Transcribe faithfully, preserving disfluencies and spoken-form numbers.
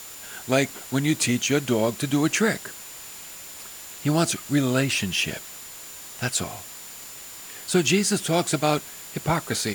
Like when you teach your dog to do a trick. He wants relationship. That's all. So Jesus talks about hypocrisy.